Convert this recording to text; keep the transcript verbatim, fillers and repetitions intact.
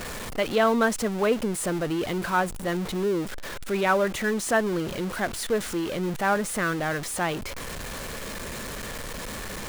That yell must have wakened somebody and caused them to move, for Yowler turned suddenly and crept swiftly and without a sound out of sight.